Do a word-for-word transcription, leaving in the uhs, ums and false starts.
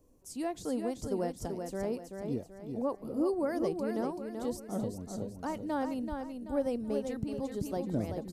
So you actually so you went actually to the websites, went to the websites, right? Yeah. yeah. What, who were they? Do you know? Just, just I, no, I mean, no, I mean, were they major people, just like random